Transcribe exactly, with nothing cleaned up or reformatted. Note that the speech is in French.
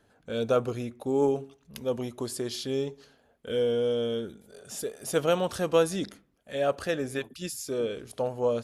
euh, d'abricots, d'abricots séchés. Euh, c'est c'est vraiment très basique. Et après, les épices, euh, je t'envoie